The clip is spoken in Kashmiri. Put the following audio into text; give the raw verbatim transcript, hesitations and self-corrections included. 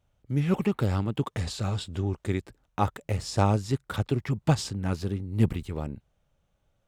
مےٚ ہیوٚک نہٕ قیامتُک احساس دوٗر کٔرتھ اکھ احساس ز خطرٕ چھ بس نظر نٮ۪بر یوان۔